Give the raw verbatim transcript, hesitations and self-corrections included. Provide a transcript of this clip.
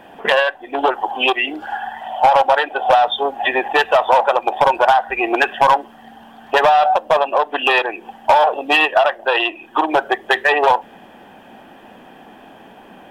illegal bukiyari horumarinta saaso jiditeetaas oo kala ma furan ganacsiga minid furan dhibaato badan oo bileerin oo inay aragtay gurmad degdeg ah